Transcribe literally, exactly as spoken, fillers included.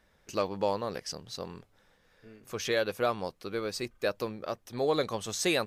ett lag på banan liksom som mm. forcerade framåt, och det var City att, de, att målen kom så sent